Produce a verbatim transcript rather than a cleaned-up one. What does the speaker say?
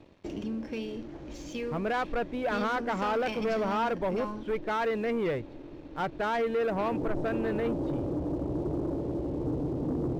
हमरा प्रति अहाँक हालक व्यवहार बहुत स्वीकार्य नहीं अछि आ ताहि लेल हम प्रसन्न नहीं छी।